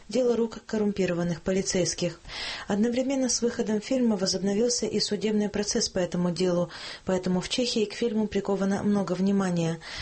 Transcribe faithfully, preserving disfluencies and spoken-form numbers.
Дело рук коррумпированных полицейских. Одновременно с выходом фильма возобновился и судебный процесс по этому делу, поэтому в Чехии к фильму приковано много внимания.